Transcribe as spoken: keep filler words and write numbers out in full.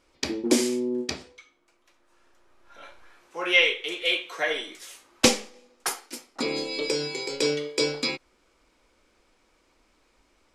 forty-eight, eight eight Crave.